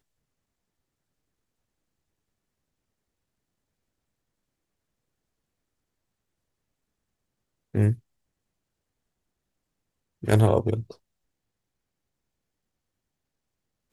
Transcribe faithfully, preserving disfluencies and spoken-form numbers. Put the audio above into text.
مم. يا نهار ابيض.